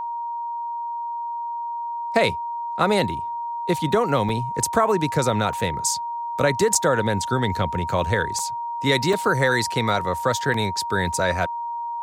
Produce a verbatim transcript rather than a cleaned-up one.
Hey, I'm Andy. If you don't know me, it's probably because I'm not famous. But I did start a men's grooming company called Harry's. The idea for Harry's came out of a frustrating experience I had